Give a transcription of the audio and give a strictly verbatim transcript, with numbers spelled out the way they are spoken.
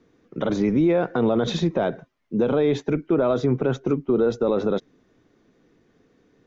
residia en la necessitat de reestructurar les infraestructures de les drassanes.